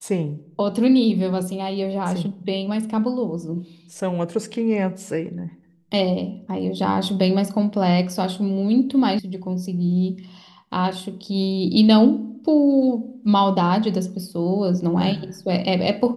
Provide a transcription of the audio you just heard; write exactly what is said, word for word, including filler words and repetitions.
Sim, Outro nível, assim, aí eu já acho sim. bem mais cabuloso. São outros quinhentos aí, né? É, aí eu já acho bem mais complexo, acho muito mais de conseguir, acho que, e não por maldade das pessoas, não é isso, é, é, é por